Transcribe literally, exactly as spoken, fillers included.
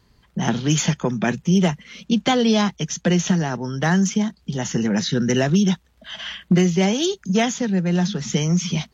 la risa compartida. Italia expresa la abundancia y la celebración de la vida. Desde ahí ya se revela su esencia,